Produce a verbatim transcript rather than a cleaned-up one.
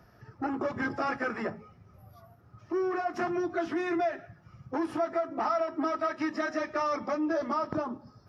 उनको गिरफ्तार कर दिया। पूरे जम्मू कश्मीर में उस वक्त भारत माता की जय जयकार, वंदे मातरम